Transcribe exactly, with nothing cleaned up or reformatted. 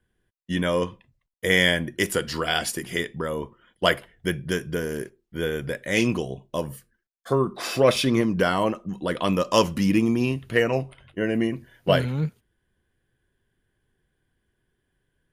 you know, and it's a drastic hit, bro. Like the the the the the angle of her crushing him down, like on the of beating me panel, you know what I mean? Like, mm-hmm.